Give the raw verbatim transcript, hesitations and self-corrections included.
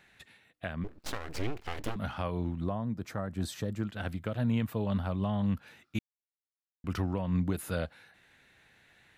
um, surgery. I don't know how long the charge is scheduled. Have you got any info on how long it's able to run with uh,